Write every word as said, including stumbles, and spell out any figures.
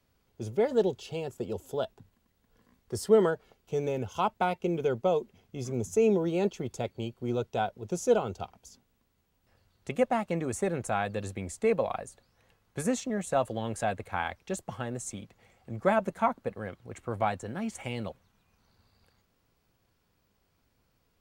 there's very little chance that you'll flip. The swimmer can then hop back into their boat using the same re-entry technique we looked at with the sit-on tops. To get back into a sit inside that is being stabilized, position yourself alongside the kayak just behind the seat and grab the cockpit rim, which provides a nice handle.